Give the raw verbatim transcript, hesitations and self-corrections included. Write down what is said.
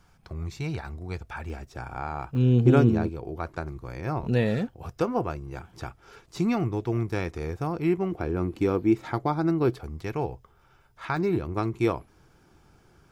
동시에 양국에서 발의하자. 음흠. 이런 이야기가 오갔다는 거예요. 네. 어떤 법안이냐. 자, 징용 노동자에 대해서 일본 관련 기업이 사과하는 걸 전제로 한일 연관 기업